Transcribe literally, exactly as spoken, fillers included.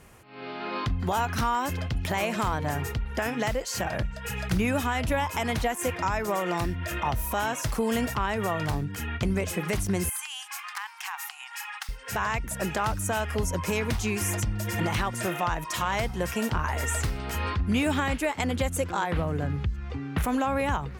Work hard, play harder. Don't let it show. New Hydra Energetic Eye Roll-On, our first cooling eye roll-on, enriched with vitamin C and caffeine. Bags and dark circles appear reduced, and it helps revive tired-looking eyes. New Hydra Energetic Eye Roll-On from L'Oreal.